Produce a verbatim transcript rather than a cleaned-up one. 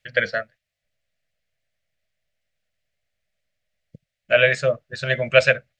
Interesante. Dale, eso, eso le un placer.